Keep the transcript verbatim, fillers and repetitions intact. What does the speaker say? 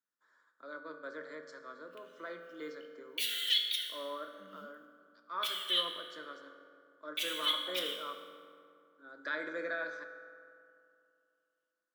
अगर आपका बजट है अच्छा खासा तो फ़्लाइट ले सकते हो और अ, आ सकते हो आप अच्छा खासा और फिर वहाँ पे आप अ, गाइड वगैरह